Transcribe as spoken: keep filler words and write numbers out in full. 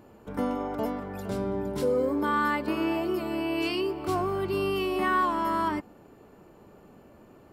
তোমারে